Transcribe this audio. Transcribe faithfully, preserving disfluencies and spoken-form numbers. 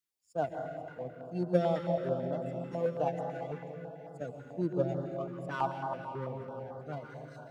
So for Cuba, or Mexico, that's right. So Cuba on top of where we're playing.